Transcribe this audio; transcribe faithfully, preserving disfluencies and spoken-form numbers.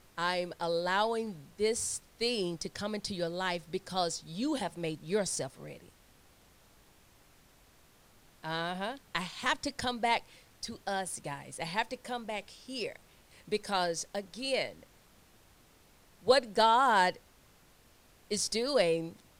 I'm allowing this thing to come into your life because you have made yourself ready. Uh-huh. I have to come back to us, guys. I have to come back here because, again, what God is doing